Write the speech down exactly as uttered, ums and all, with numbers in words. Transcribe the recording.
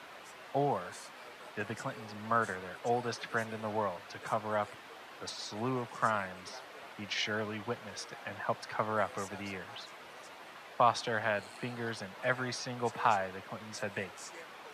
Or did the Clintons murder their oldest friend in the world to cover up the slew of crimes he'd surely witnessed and helped cover up over the years? Foster had fingers in every single pie the Clintons had baked,